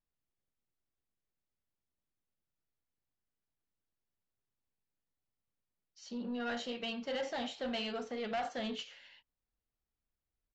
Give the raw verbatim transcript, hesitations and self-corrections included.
Sim, eu achei bem interessante também. Eu gostaria bastante.